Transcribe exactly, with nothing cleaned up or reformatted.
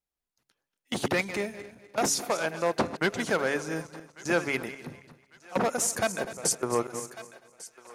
Ich denke, das verändert möglicherweise sehr wenig, aber es kann etwas bewirken.